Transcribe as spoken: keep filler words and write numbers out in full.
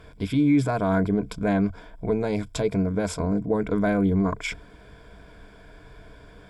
If you use that argument to them when they have taken the vessel, it won't avail you much.